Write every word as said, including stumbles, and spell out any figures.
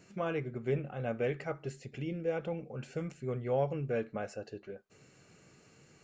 fünfmalige Gewinn einer Weltcup-Disziplinenwertung und fünf Junioren-Weltmeistertitel.